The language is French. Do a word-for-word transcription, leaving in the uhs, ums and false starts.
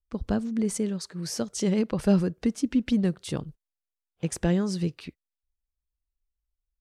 pour pas vous blesser lorsque vous sortirez pour faire votre petit pipi nocturne. Expérience vécue.